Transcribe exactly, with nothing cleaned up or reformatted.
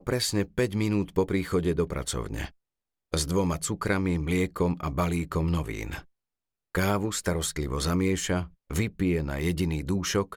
presne päť minút po príchode do pracovne. S dvoma cukrami, mliekom a balíkom novín. Kávu starostlivo zamieša, vypije na jediný dúšok